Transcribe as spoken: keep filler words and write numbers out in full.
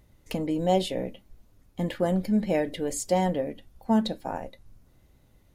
can be measured, and when compared to a standard, quantified.